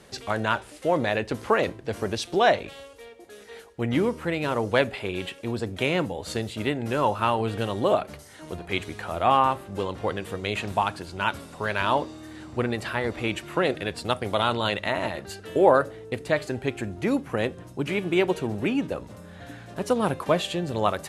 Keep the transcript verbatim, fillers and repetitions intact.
are not formatted to print, they're for display. When you were printing out a web page, it was a gamble since you didn't know how it was going to look. Would the page be cut off? Will important information boxes not print out? Would an entire page print and it's nothing but online ads? Or if text and picture do print, would you even be able to read them? That's a lot of questions and a lot of